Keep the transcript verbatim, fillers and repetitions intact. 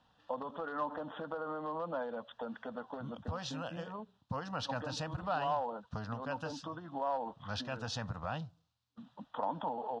Oh, doutor, eu não canto sempre da mesma maneira, portanto, cada coisa tem pois, um sentido. Pois, mas canta sempre bem. Igual. Pois não eu canta não canto tudo igual. Mas canta sempre bem? Pronto, ou